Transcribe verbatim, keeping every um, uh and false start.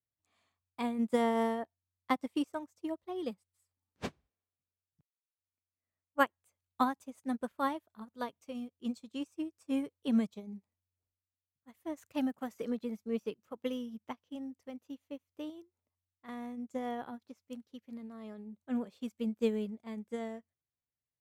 and uh, add a few songs to your playlists. Right, artist number five, I'd like to introduce you to Imogen. I first came across Imogen's music probably back in twenty fifteen, and uh, I've just been keeping an eye on, on what she's been doing, and uh,